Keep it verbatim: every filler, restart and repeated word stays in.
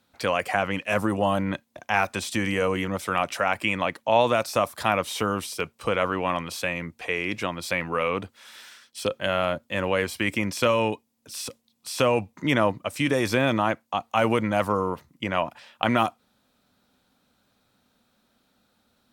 to like having everyone at the studio, even if they're not tracking, like all that stuff kind of serves to put everyone on the same page, on the same road. So, uh, in a way of speaking. So, so, so you know, a few days in, I, I, I wouldn't ever, you know, I'm not,